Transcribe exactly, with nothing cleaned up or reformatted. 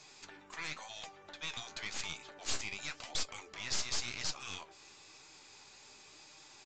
Craig har twee nul twee vier of stuur 'n e-pos aan b c c s a